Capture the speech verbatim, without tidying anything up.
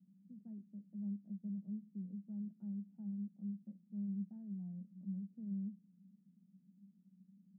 great bit event I've been onto is when I turned on the switch my own fairy light on my tree.